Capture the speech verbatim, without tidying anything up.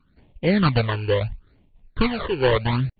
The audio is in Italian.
Ho una domanda. Come si vede